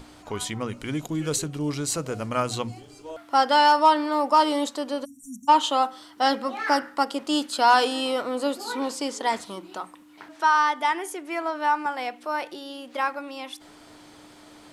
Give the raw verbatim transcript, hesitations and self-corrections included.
koji su imali priliku i da se druže sa Deda Mrazom. Pa da, ja volim Novu godinu što je Deda došao zbog paketića i zašto smo svi srećni tako. Pa danas je bilo veoma lepo i drago mi je što